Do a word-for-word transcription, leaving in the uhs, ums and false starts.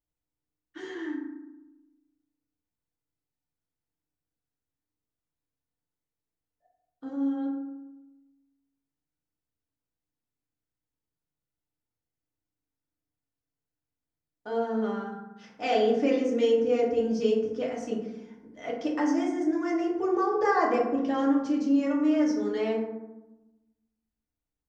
呃，aham. É, infelizmente é, tem gente que, assim, é que às vezes não é nem por maldade, é porque ela não tinha dinheiro mesmo, né?